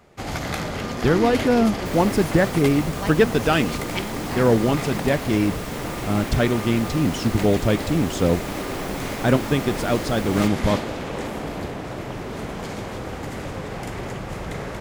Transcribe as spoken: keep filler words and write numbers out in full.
They're like a once-a-decade, forget the dynasty, they're a once-a-decade uh, title game team, Super Bowl-type team, so I don't think it's outside the realm of possibility.